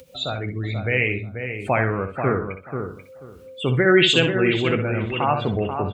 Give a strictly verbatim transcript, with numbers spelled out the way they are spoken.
side of Green Bay, fire occurred. So very simply, it would have been impossible for